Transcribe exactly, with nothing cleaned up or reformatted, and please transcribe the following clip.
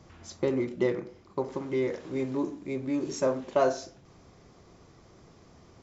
spend with them confirm they will build will build some trust